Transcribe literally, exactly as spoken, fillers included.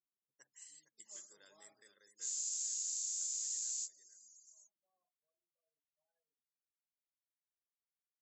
Y culturalmente el resto de personas están escuchando vallenato, vallenato.